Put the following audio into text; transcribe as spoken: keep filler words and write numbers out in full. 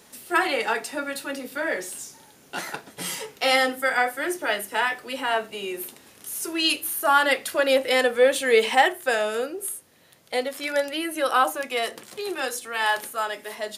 Friday, October twenty-first. And for our first prize pack, we have these sweet Sonic twentieth anniversary headphones. And if you win these, you'll also get the most rad Sonic the Hedgehog